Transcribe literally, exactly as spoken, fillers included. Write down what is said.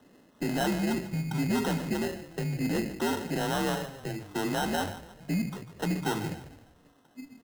Finalmente, incluyó canciones en directo grabadas en Solana, California.